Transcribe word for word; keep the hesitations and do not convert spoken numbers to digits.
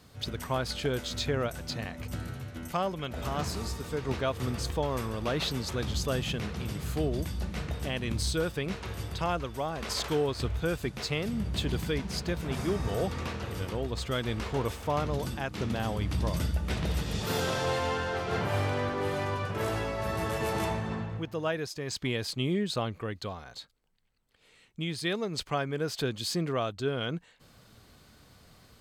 to the Christchurch terror attack. Parliament passes the federal government's foreign relations legislation in full. And in surfing, Tyler Wright scores a perfect ten to defeat Stephanie Gilmore in an All-Australian quarter-final at the Maui Pro. With the latest S B S News, I'm Greg Dyett. New Zealand's Prime Minister Jacinda Ardern